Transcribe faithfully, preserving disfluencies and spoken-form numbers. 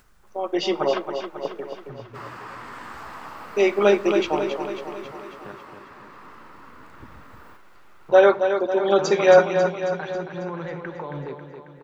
তোমার বেশি ভালো এইগুলাই দেখি শোনা যাই হোক তুমি হচ্ছে কি একটু কম দেখো